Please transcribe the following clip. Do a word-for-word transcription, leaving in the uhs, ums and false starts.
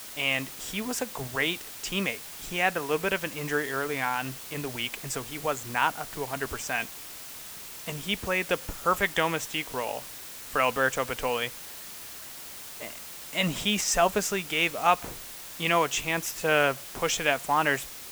and he was a great teammate. He had a little bit of an injury early on in the week, and so he was not up to one hundred percent. And he played the perfect domestique role for Alberto Bertolli. And he selflessly gave up, you know, a chance to push it at Flanders